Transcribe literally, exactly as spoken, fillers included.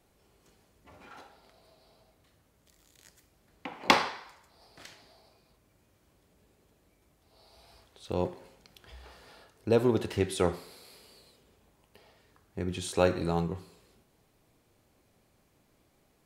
So level with the tips, or maybe just slightly longer.